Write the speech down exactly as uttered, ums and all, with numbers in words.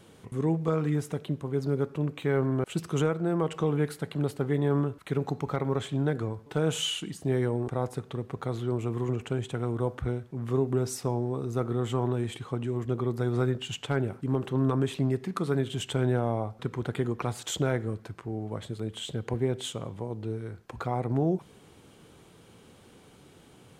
Wróbel jest takim, powiedzmy, gatunkiem wszystkożernym, aczkolwiek z takim nastawieniem w kierunku pokarmu roślinnego. Też istnieją prace, które pokazują, że w różnych częściach Europy wróble są zagrożone, jeśli chodzi o różnego rodzaju zanieczyszczenia. I mam tu na myśli nie tylko zanieczyszczenia typu takiego klasycznego, typu właśnie zanieczyszczenia powietrza, wody, pokarmu,